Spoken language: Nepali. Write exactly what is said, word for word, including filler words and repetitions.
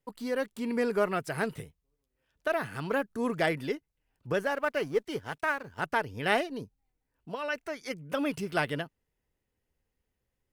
रोकिएर किनमेल गर्न चाहन्थेँ तर हाम्रा टुर गाइडले बजारबाट यति हतार हतार हिँडाए नि मलाई त एकदमै ठिक लागेन।